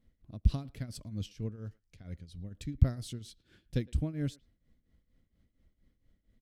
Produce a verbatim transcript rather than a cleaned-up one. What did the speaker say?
a podcast on the Shorter Catechism, where two pastors take twenty years